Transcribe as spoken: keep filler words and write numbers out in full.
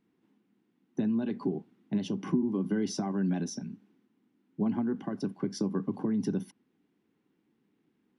Then let it cool, and it shall prove a very sovereign medicine. One hundred parts of quicksilver according to the